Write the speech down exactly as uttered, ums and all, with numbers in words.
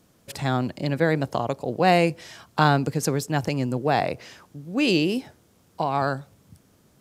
town in a very methodical way um, because there was nothing in the way. We are